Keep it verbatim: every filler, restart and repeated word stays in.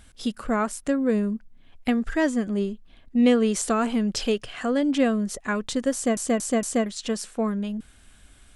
He crossed the room, and presently Milly saw him take Helen Jones out to the set set set sets just forming.